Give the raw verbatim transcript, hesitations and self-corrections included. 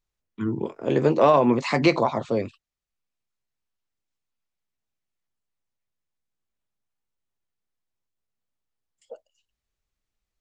الايفنت اه ما بيتحججوا حرفيا.